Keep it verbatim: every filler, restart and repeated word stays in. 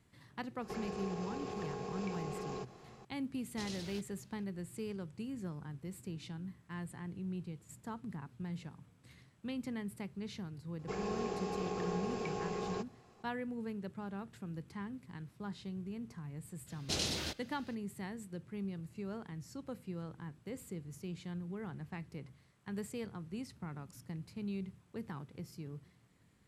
At approximately one p m on Wednesday, N P said they suspended the sale of diesel at this station as an immediate stopgap measure. Maintenance technicians were deployed to take immediate action by removing the product from the tank and flushing the entire system. The company says the premium fuel and super fuel at this service station were unaffected, and the sale of these products continued without issue.